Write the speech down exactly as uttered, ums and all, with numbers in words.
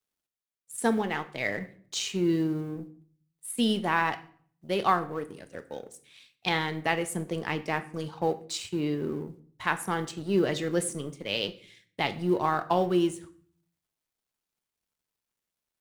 someone out there to see that they are worthy of their goals. And that is something I definitely hope to pass on to you as you're listening today, that you are always